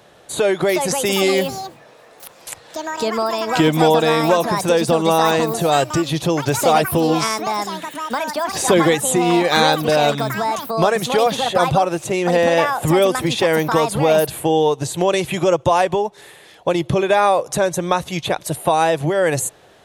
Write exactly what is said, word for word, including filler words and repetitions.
So great, so to, great see to see you. you. Good morning. Good morning. Welcome, Good morning. welcome to, to those online, disciples. to our digital disciples. And, um, my name's Josh. So great to see you. And um, my name's Josh. I'm part of the team here. Thrilled to be sharing God's word for this morning. If you've got a Bible, when you pull it out, turn to Matthew chapter five. We're in a